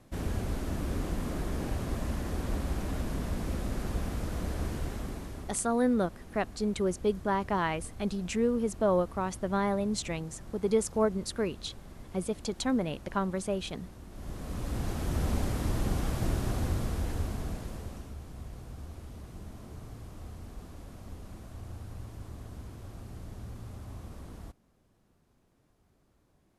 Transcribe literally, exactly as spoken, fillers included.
A sullen look crept into his big black eyes, and he drew his bow across the violin strings with a discordant screech, as if to terminate the conversation.